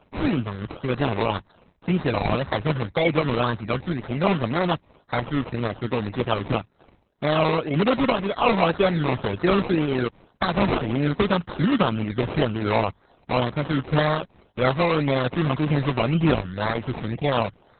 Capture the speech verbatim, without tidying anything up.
智能车架流浪，听起来好像很高端的流浪，比较具体情况怎么样呢？还是请老师给我们介绍一下。呃，我们都知道这个二号线呢，首先是大家属于非常频繁的一个线路了，啊，它是车，然后呢，经常出现是晚点的一些情况，